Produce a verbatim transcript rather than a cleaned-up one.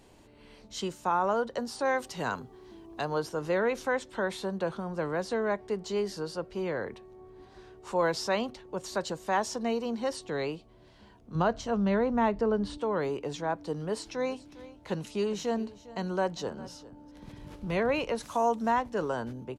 She followed and served him, and was the very first person to whom the resurrected Jesus appeared. For a saint with such a fascinating history, much of Mary Magdalene's story is wrapped in mystery, confusion, and legends. Mary is called Magdalene